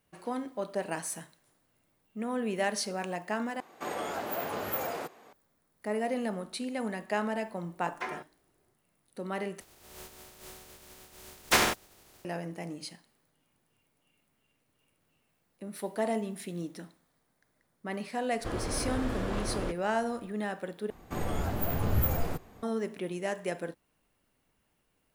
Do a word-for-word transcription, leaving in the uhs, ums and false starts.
balcón o terraza. No olvidar llevar la cámara. Cargar en la mochila una cámara compacta. Tomar el de la ventanilla. Enfocar al infinito. Manejar la exposición con un I S O elevado y una apertura. Modo de prioridad de apertura.